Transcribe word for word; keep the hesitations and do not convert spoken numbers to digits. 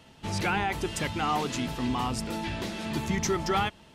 SkyActiv technology from Mazda. The future of driving.